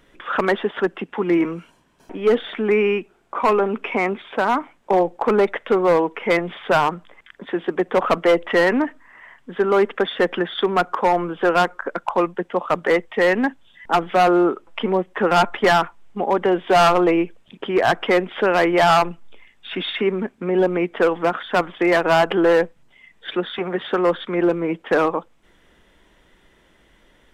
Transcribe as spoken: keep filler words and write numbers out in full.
חמש עשרה טיפולים. יש לי קולון קנסר או קולקטורול קנסר, שזה בתוך הבטן. זה לא התפשט לשום מקום, זה רק הכל בתוך הבטן, אבל כימותרפיה מאוד עזר לי, כי הקנסר היה שישים מילימטר ועכשיו זה ירד ל-שלושים ושלושה מילימטר.